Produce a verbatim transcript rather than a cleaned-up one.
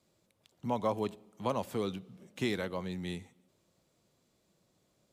maga, hogy van a föld kéreg, amin mi